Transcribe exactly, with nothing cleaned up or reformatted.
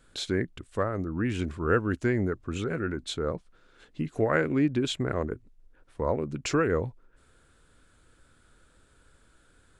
instinct to find the reason for everything that presented itself, he quietly dismounted, followed the trail,